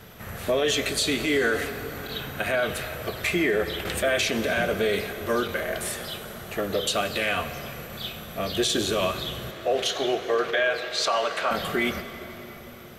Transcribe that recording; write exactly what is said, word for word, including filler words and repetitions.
Well, as you can see here, I have a pier fashioned out of a bird bath, turned upside down. Uh, this is a old school bird bath, solid concrete.